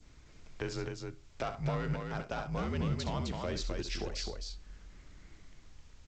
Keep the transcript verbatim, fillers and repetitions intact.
There's a, there's a that moment, at that moment in time, you face with a choice.